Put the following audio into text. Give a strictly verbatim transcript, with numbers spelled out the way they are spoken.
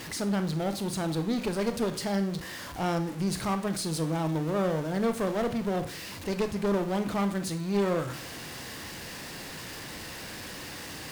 sometimes multiple times a week, is I get to attend um, these conferences around the world. And I know for a lot of people, they get to go to one conference a year.